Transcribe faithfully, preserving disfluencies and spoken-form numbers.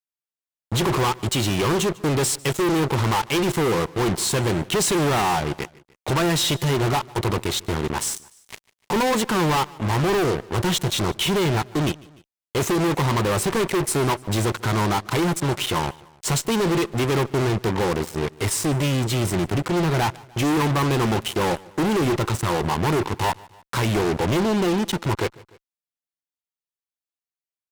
時刻はいちじよんじゅっぷんです。 エフエム 横浜 はちじゅうよんてんなな キスライド小林大賀がお届けしております。このお時間は守ろう私たちの綺麗な海。 エフエム 横浜では世界共通の持続可能な開発目標サステイナブルディベロップメントゴールズ エスディージーズ に取り組みながらじゅうよんばんめの目標海の豊かさを守ること、海洋ゴミ問題に着目。